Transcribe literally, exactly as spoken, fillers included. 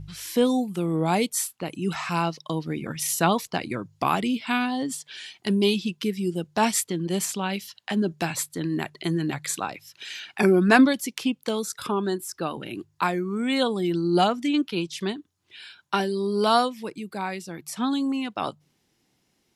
fulfill the rights that you have over yourself, that your body has, and may He give you the best in this life and the best in that in the next life. And remember to keep those comments going. I really love the engagement. I love what you guys are telling me about